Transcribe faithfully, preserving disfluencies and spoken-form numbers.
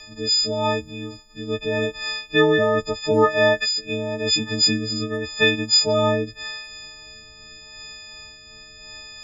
this slide view, you look at it, here we are at the four X, and as you can see, this is a very faded slide.